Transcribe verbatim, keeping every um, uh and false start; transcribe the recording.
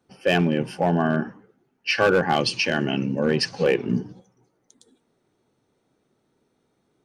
family of former Charterhouse chairman Maurice Clayton.